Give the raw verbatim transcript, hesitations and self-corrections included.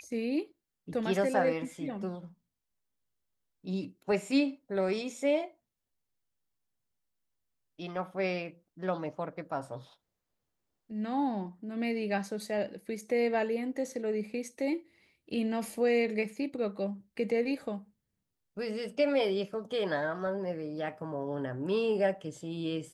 Sí, Y quiero tomaste la saber si decisión. tú... Y pues sí, lo hice y no fue lo mejor que pasó. No, no me digas, o sea, fuiste valiente, se lo dijiste y no fue recíproco. ¿Qué te dijo? Pues es que me dijo que nada más me veía como una amiga, que sí,